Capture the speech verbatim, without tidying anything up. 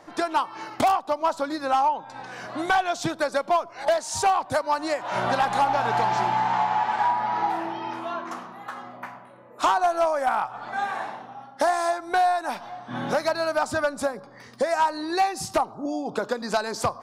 Maintenant, porte-moi celui de la honte. Mets-le sur tes épaules et sors témoigner de la grandeur de ton Dieu. Alléluia. Amen. Regardez le verset vingt-cinq. Et à l'instant, ouh, quelqu'un dit à l'instant.